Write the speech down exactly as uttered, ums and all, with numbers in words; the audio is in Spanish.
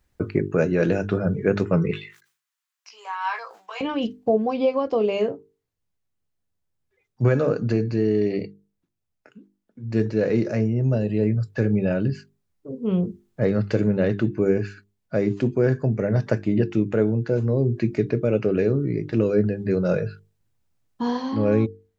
que puedas llevarles a tus amigos y a tu familia. Claro. Bueno, ¿y cómo llego a Toledo? Bueno, desde, desde ahí, ahí en Madrid hay unos terminales, Ujú. hay unos terminales, tú puedes, ahí tú puedes comprar las taquillas, tú preguntas, ¿no? Un tiquete para Toledo y ahí te lo venden de una vez. No Ah, hay,